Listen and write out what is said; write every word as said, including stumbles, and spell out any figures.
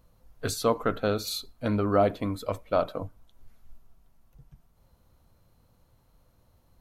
Is Socrates in the writings of Plato?